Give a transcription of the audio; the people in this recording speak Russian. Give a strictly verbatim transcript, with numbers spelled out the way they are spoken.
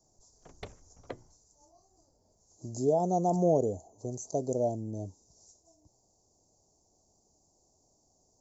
Диана на море в инстаграме.